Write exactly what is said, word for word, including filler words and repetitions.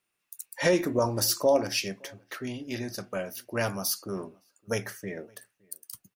Haig won a scholarship to Queen Elizabeth Grammar School, Wakefield.